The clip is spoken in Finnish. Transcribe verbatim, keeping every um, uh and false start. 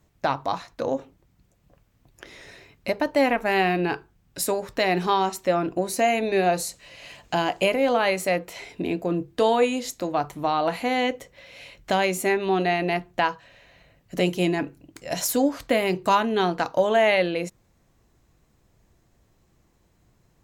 tapahtuu. Epäterveen suhteen haaste on usein myös ä, erilaiset niin kuin toistuvat valheet tai semmoinen, että jotenkin suhteen kannalta oleellista